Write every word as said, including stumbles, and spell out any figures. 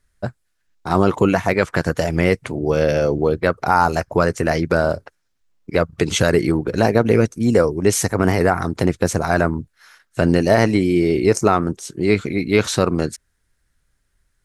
عمل كل حاجة في كتدعيمات و... وجاب أعلى كواليتي لعيبة. جاب بن شرقي وج... لا، جاب لعيبة تقيلة، ولسه كمان هيدعم تاني في كأس العالم. فإن الأهلي يطلع من يخ- يخسر من